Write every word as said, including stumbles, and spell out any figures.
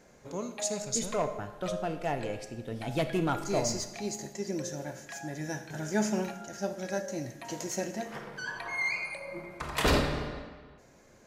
Λοιπόν, ξέχασα. Της το είπα. Τόσα παλικάρια έχει στη γειτονιά. Γιατί με αυτό. Τι εσείς ποιοι είστε, τι δημοσιογράφοι, εφημερίδα, ραδιόφωνο και αυτά που κρατάτε τι είναι. Και τι θέλετε.